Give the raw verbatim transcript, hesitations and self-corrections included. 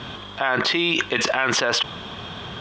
and T its ancestor.